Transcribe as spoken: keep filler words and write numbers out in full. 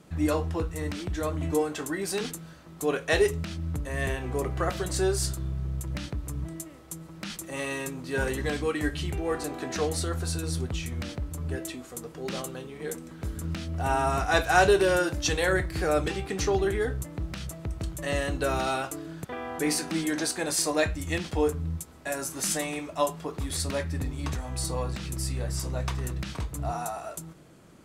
the output in eDrum, you go into Reason, go to Edit, and go to Preferences, and uh, you're going to go to your keyboards and control surfaces, which you get to from the pull down menu here. Uh, I've added a generic uh, MIDI controller here, and uh, basically you're just going to select the input as the same output you selected in eDrum. So as you can see, I selected uh,